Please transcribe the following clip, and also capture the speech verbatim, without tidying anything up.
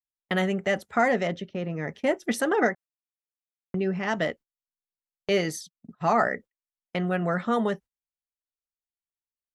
And I think that's part of educating our kids. For some of our new habit is hard. And when we're home with